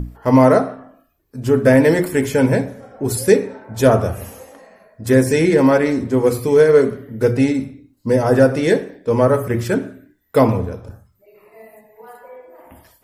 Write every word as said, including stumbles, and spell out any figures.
हमारा जो dynamic friction है उससे ज्यादा है। जैसे ही हमारी जो वस्तु है वह गति में आ जाती है तो हमारा फ्रिक्शन कम हो जाता है।